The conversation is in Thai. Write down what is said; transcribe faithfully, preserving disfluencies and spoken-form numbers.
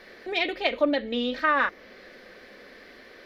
มี educate คนแบบนี้ค่ะ